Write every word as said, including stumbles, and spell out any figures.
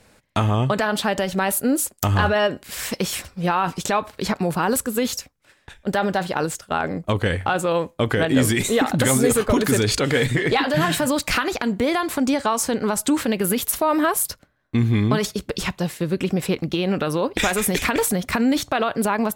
Aha. Und daran scheitere ich meistens. Aha. Aber ich, ja, ich glaube, ich habe ein ovales Gesicht. Und damit darf ich alles tragen. Okay. Also, okay, random. Easy. Ja, das ist nicht so kompliziert. Hutgesicht, okay. Ja, und dann habe ich versucht, kann ich an Bildern von dir rausfinden, was du für eine Gesichtsform hast? Mhm. Und ich, ich, ich habe dafür wirklich, mir fehlt ein Gen oder so. Ich weiß es nicht, kann das nicht. Kann nicht bei Leuten sagen, was